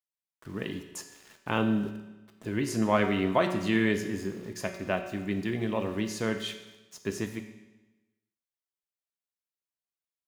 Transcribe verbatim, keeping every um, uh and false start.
Great. And the reason why we invited you is, is exactly that. You've been doing a lot of research specific